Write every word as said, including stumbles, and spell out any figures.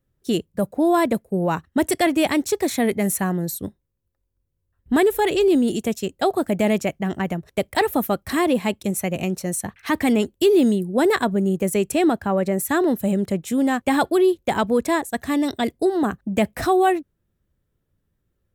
ke ga kowa da kowa matuƙar dai an cika sharuɗan samun su. Manufar ilimi ita ce ɗaukaka darajar ɗan adam da ƙarfafa kare haƙƙinsa da ‘yancinsa. Hakanan ilimi wani abu ne da zai taimaka wajen samun fahimtar juna da haƙuri da abota tsakanin al'umma da kawar